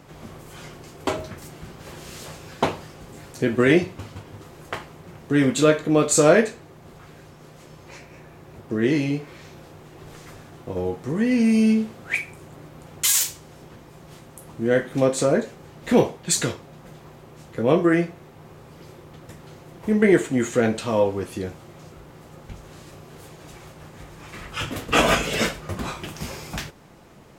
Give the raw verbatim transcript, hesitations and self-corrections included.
Hey, Bree? Bree, would you like to come outside? Bree? Oh, Bree? You like to come outside? Come on, let's go. Come on, Bree. You can bring your new friend Towel with you.